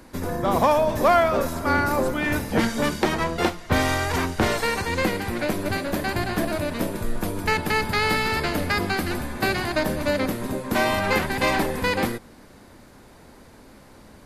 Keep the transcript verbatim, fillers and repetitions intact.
The whole world smiles with you.